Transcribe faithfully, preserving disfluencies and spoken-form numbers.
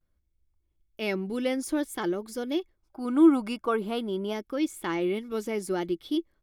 এম্বুলেঞ্চৰ চালকজনে কোনো ৰোগী কঢ়িয়াই নিনিয়াকৈ ছাইৰেন বজাই যোৱা দেখি